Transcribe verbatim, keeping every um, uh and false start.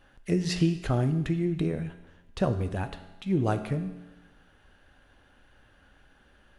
Is he kind to you, dear? Tell me that. Do you like him?